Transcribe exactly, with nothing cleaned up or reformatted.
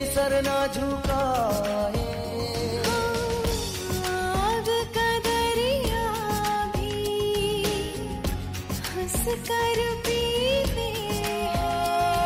sir ना झुकाए, और कदरिया भी हंस कर पीते